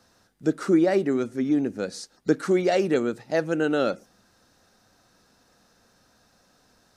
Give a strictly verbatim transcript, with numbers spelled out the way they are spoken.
the creator of the universe, the creator of heaven and earth.